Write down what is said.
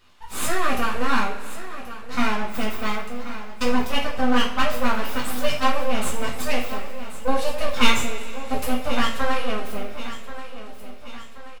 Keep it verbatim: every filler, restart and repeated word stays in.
So I don't know. Harold said proudly. You will take up the rock once more with such sweet elegance and that truth, losing compassion, but take the rock for my youth.